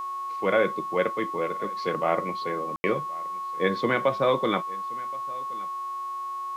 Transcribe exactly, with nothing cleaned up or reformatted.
fuera de tu cuerpo y poderte observar, no sé, dormido. Eso me ha pasado con la, eso me ha pasado con la